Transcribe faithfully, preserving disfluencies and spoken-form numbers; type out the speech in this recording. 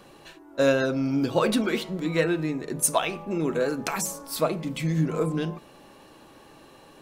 Ähm, heute möchten wir gerne den zweiten oder das zweite Türchen öffnen.